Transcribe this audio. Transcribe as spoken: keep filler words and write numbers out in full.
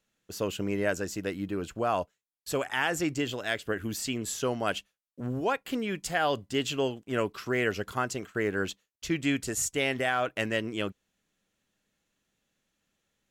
social media, as I see that you do as well. So as a digital expert who's seen so much, what can you tell digital, you know, creators or content creators to do to stand out and then, you know,